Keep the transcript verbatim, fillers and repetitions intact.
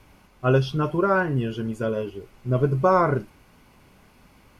"Ależ naturalnie, że mi zależy, nawet bardzo."